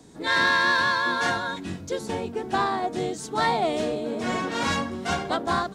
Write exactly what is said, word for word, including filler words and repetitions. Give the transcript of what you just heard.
Now, to say goodbye this way.